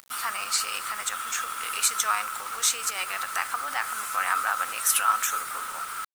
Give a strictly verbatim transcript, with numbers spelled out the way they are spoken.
এখানে এসে এখানে যখন এসে জয়েন করবো সেই জায়গাটা দেখাবো, দেখানোর পরে আমরা আবার নেক্সট রাউন্ড শুরু করবো।